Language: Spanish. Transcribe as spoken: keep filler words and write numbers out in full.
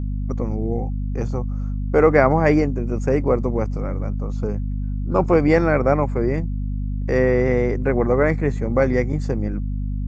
no hubo eso, pero quedamos ahí entre tercer y cuarto puesto, la verdad. Entonces, no fue bien, la verdad, no fue bien. Eh, recuerdo que la inscripción valía quince mil